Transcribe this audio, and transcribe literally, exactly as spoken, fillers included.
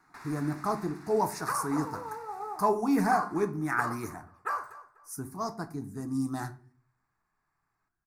هي نقاط القوة في شخصيتك، قويها وابني عليها. صفاتك الذميمة